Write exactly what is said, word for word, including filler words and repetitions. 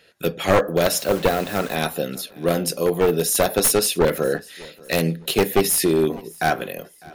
The part west of downtown Athens runs over the Cephissus River and Kifissou Avenue.